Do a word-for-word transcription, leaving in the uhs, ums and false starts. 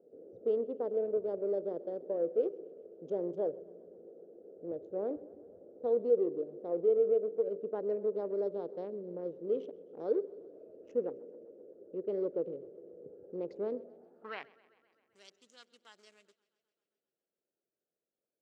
Spain की parliament को क्या बोला जाता है? पोर्टिस general. Next one, Saudi Arabia. Saudi Arabia की पार्लियामेंट को क्या बोला जाता है? मजलिस अल शुरा। You can look at here. Next one, Kuwait. Kuwait की जो आपकी पार्लियामेंट